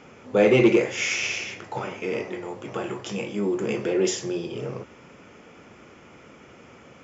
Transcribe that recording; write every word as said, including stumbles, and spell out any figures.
By then they get, shh, be quiet, you know, people are looking at you, don't embarrass me, you know.